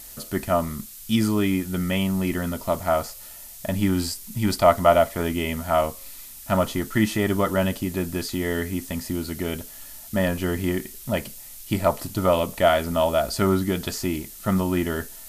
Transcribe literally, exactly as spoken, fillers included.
It's become easily the main leader in the clubhouse, and he was he was talking about after the game how how much he appreciated what Renicky did this year. He thinks he was a good manager. He like he helped develop guys and all that. So it was good to see from the leader